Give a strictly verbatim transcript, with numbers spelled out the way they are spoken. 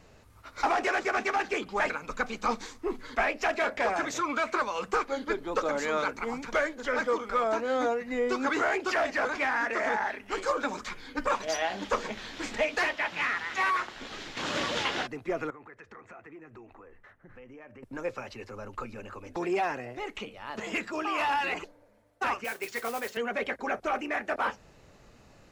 Avanti, avanti, avanti, avanti! Guardando, capito? Pensa a giocare! Toccami solo un'altra volta! Pensa a giocare, Arnie! Pensa a giocare, Arnie! Toccami! Pensa a giocare, Arnie! Ancora una volta! Provaci! Toccami! Pensa a giocare! Adempiatela con queste stronzate, vieni al dunque. Vedi, Arnie, non è facile trovare un coglione come te. Peculiare? Perché, Arnie? Peculiare! Dai, Arnie, secondo me sei una vecchia culattola di merda, basta!